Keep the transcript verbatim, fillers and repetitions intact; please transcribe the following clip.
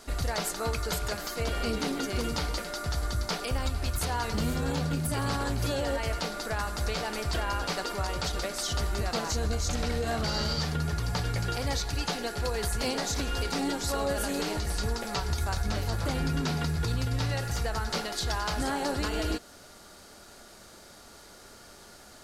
Tras voltas café e té. E na impizza un dia hai a comprar bella metà da qual ci avessi studiato avanti. E na scritto una poesia e na scritto una poesia la televisione man fatta in un davanti a una casa